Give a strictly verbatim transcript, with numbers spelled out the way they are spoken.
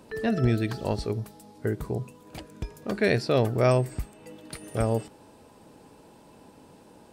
And the music is also very cool. Okay, so Valve, Valve.